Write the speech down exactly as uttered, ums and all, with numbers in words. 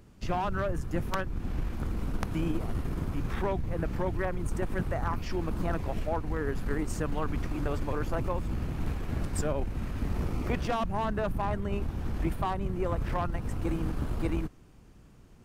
genre is different, the the pro and the programming is different, the actual mechanical hardware is very similar between those motorcycles. So good job Honda, finally refining the electronics, getting getting